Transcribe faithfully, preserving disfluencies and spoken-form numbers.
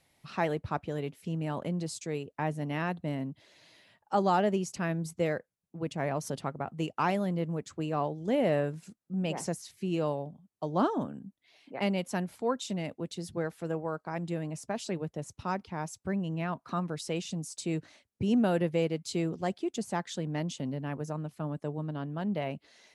highly populated female industry as an admin, a lot of these times there, which I also talk about, the island in which we all live makes yeah. us feel alone. Yeah. And it's unfortunate, which is where for the work I'm doing, especially with this podcast, bringing out conversations to be motivated to, like you just actually mentioned, and I was on the phone with a woman on Monday